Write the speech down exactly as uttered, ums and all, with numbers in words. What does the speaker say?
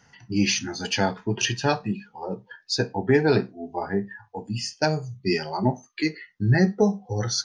Již na začátku třicátých let se objevily úvahy o výstavbě lanovky nebo horské